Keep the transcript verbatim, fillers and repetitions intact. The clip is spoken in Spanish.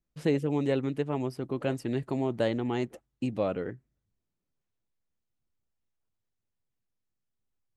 Se hizo mundialmente famoso con canciones como Dynamite y Butter.